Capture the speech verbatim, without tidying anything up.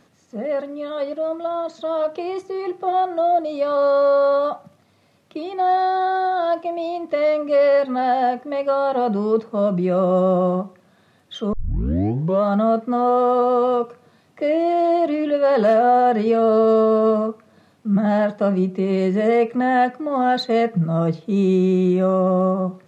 Serniairom lasrakistyl pannonia, kinek mint tengernek megaradott habja. Bánatnak körülve leárja, mert a vitézeknek ma esett nagy híja.